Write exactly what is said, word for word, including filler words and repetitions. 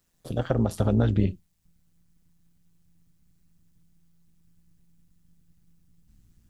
في الاخر ما استفدناش بيه.